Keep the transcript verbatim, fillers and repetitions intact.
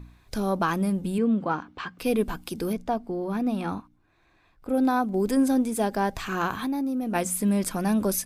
더 많은 미움과 박해를 받기도 했다고 하네요. 그러나 모든 선지자가 다 하나님의 말씀을 전한 것은